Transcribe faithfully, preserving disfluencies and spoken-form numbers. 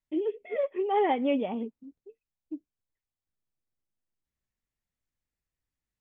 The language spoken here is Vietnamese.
Nó là như vậy.